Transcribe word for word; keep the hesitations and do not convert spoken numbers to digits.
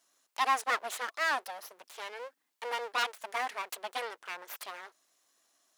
That is what we shall all do, said the canon, and then begged the goatherd to begin the promised tale.